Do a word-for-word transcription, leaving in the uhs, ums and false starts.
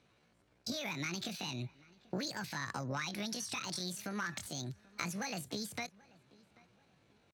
Here at Manic F M, we offer a wide range of strategies for marketing, as well as bespoke